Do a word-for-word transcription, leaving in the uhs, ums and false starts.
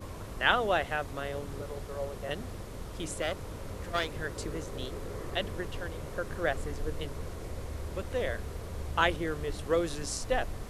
Now I have my own little girl again, he said, drawing her to his knee and returning her caresses with interest. But there, I hear Miss Rose's step,